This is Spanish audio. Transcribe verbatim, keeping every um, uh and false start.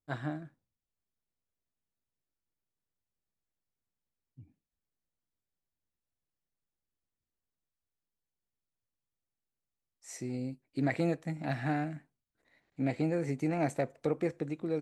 Ajá. Sí, imagínate, ajá. Imagínate si tienen hasta propias películas